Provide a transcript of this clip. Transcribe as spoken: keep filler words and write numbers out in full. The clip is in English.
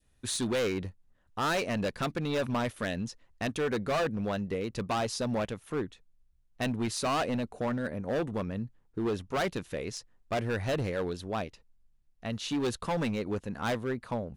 Suede. I and a company of my friends entered a garden one day to buy somewhat of fruit. And we saw in a corner an old woman who was bright of face, but her head hair was white. And she was combing it with an ivory comb.